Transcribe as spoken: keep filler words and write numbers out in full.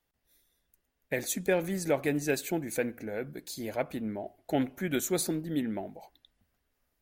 Elle supervise l'organisation du fan club qui, rapidement, compte plus de soixante-dix mille membres.